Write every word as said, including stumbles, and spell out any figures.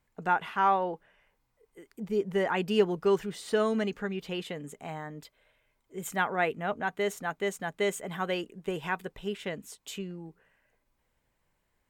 about how the the idea will go through so many permutations and it's not right. Nope, not this, not this, not this. And how they, they have the patience to